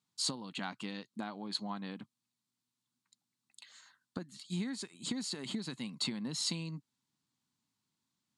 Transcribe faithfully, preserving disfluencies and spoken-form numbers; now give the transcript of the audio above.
solo jacket that I always wanted. But here's here's here's the thing too. In this scene,